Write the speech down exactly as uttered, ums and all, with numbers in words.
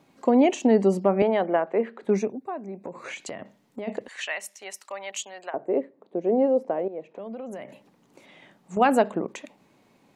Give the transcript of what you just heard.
Konieczny do zbawienia dla tych, którzy upadli po chrzcie, jak chrzest jest konieczny dla tych, którzy nie zostali jeszcze odrodzeni. Władza kluczy.